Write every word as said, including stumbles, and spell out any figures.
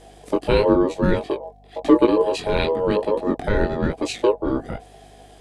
The tailor was with him, took it in his hand and went into the parlour with the supper.